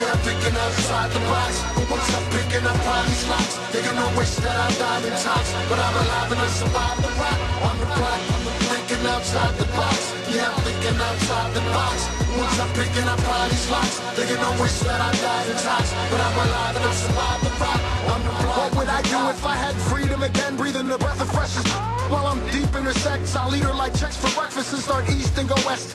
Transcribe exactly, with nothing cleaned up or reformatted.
Picking outside the box, once I'm picking up promise locks. They gonna wish that I died in tox, but I'm alive and I survive the rock. I'm the black, I'm thinking outside the box. Yeah, I'm thinking outside the box. Once I'm picking up promise locks. They gonna wish that I died in tox, but I'm alive and I survive the rock. I'm the black. What would I do if I had freedom again, breathing the breath of freshness? While I'm deep in the sex, I'll eat her like checks for breakfast and start east and go west.